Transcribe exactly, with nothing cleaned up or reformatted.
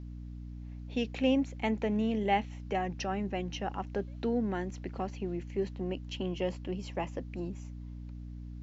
he claims Anthony left their joint venture after two months because he refused to make changes to his recipes